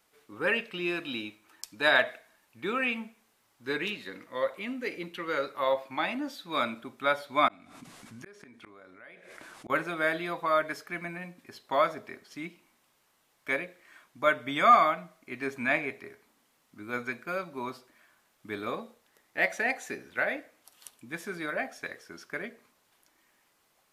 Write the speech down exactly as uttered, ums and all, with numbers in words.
very clearly that during the region or in the interval of minus one to plus one, this interval, right? What is the value of our discriminant? Is positive, see? Correct? But beyond, it is negative because the curve goes below x-axis, right? This is your x-axis, correct?